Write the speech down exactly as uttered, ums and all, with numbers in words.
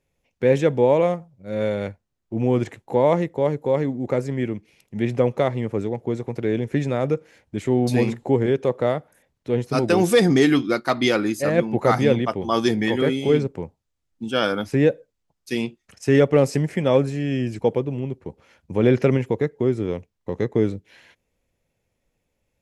Perde a bola, é, o Modric corre, corre, corre. O Casemiro, em vez de dar um carrinho, fazer alguma coisa contra ele, não fez nada. Deixou o Modric Sim. correr, tocar. Então a gente tomou Até um gol. vermelho cabia ali, É, sabe? Um pô, cabia carrinho ali, pra pô. tomar o vermelho Qualquer coisa, e pô. já era. Você ia, Sim. você ia pra uma semifinal de, de Copa do Mundo, pô. Valia literalmente qualquer coisa, velho. Qualquer coisa.